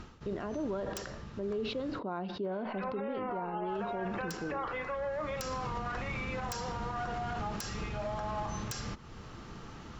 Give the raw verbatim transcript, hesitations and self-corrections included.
In other words, Malaysians who are here have to make their way home to vote.